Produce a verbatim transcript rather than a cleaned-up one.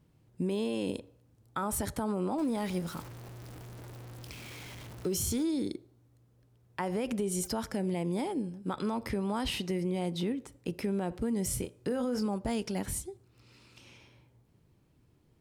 Mais à un certain moment, on y arrivera. Aussi, avec des histoires comme la mienne, maintenant que moi je suis devenue adulte et que ma peau ne s'est heureusement pas éclaircie,